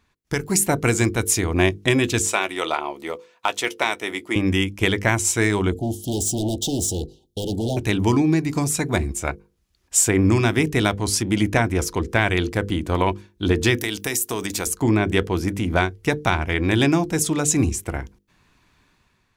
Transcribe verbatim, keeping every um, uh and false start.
Per questa presentazione è necessario l'audio. Accertatevi quindi che le casse o le cuffie siano accese e regolate il volume di conseguenza. Se non avete la possibilità di ascoltare il capitolo, leggete il testo di ciascuna diapositiva che appare nelle note sulla sinistra.